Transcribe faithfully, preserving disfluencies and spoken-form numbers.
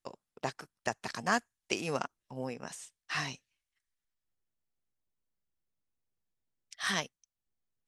楽だったかなって今思います。はい。はい。